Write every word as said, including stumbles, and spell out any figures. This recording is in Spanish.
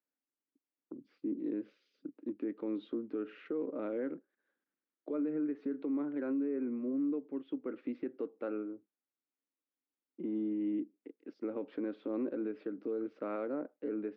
Sí, es, y te consulto yo, a ver, ¿cuál es el desierto más grande del mundo por superficie total? Y es- las opciones son el desierto del Sahara, el